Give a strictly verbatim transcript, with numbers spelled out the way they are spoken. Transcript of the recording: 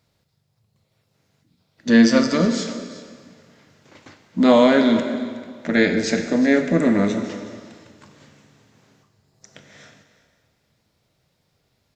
¿De esas dos? No, el, pre- el ser comido por un oso.